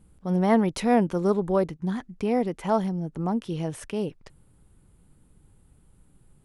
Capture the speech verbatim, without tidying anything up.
When the man returned, the little boy did not dare to tell him that the monkey had escaped.